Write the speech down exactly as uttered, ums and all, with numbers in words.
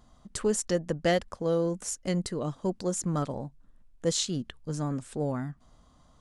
twisted the bedclothes into a hopeless muddle. The sheet was on the floor.